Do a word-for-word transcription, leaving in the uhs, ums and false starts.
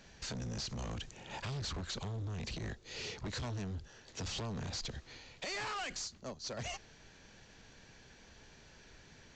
in this mode. Alex works all night here. We call him the Flow Master. Hey, Alex! Oh, sorry.